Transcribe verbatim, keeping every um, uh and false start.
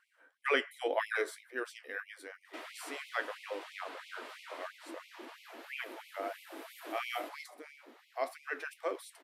really cool artist. If you ever seen interviews with him, he seems like a real comic book artist. So, really cool guy. Uh, Austin, Austin Richards Post.